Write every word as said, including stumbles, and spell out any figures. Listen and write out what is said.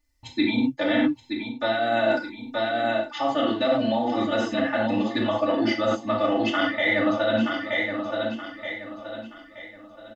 مسلمين، تمام، مسلمين. ف فحصل قدامهم موقف بس من حد مسلم، ما قرأوش بس ما قرأوش عن حاجة مثلا عن حاجة مثلا عن حاجة مثلا عن حاجة مثلا